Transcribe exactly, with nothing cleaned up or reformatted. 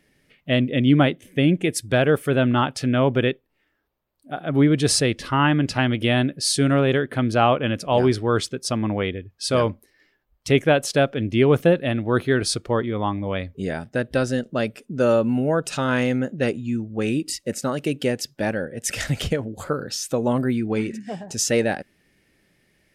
And and you might think it's better for them not to know, but it uh, we would just say time and time again, sooner or later it comes out, and it's always yeah. worse that someone waited. So yeah. take that step and deal with it, and we're here to support you along the way. Yeah, that doesn't, like, the more time that you wait, it's not like it gets better. It's going to get worse the longer you wait to say that.